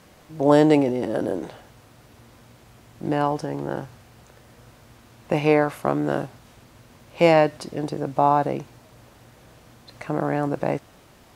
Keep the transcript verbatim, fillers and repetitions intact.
blending it in and melding the, the hair from the head into the body to come around the base.